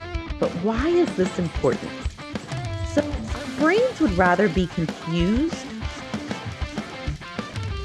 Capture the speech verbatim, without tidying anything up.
But why is this important? So our brains would rather be confused